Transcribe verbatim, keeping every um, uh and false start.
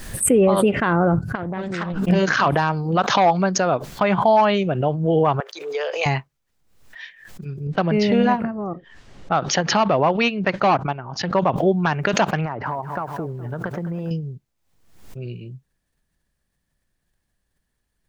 สีเออสีขาวเหรอขาวมันดำหรือขาไงเออขาวดำแล้วท้องมันจะแบบห้อยๆเหมือนนมวัวมันกินเยอะไงอืมแต่มันเชื่องนึกภาพออกแบบฉันชอบแบบว่าวิ่งไปกอดมันเนาะฉันก็แบบอุ้มมันก็จับมันหงายท้องเกาพุงแล้วก็จะนิ่งอืม